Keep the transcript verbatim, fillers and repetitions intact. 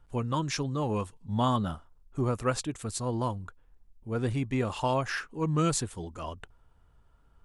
For none shall know of Mana, who hath rested for so long, whether he be a harsh or merciful God.